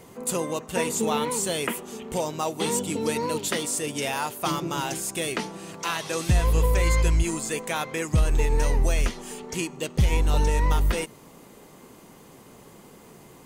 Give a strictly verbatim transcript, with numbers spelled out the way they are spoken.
To a place where I'm safe. Pour my whiskey with no chaser, yeah, I find my escape. I don't ever face the music, I've been running away. Peep the pain all in my face.